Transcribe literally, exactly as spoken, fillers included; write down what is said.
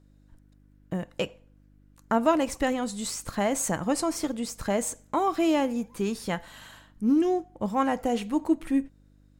euh, avoir l'expérience du stress, ressentir du stress, en réalité, nous rend la tâche beaucoup plus